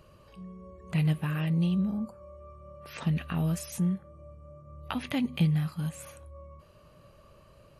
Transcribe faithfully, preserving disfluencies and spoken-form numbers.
deine Wahrnehmung von außen auf dein Inneres.